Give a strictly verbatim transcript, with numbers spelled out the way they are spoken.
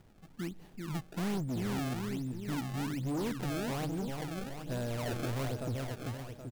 depois de, de, de, de outra forma, é,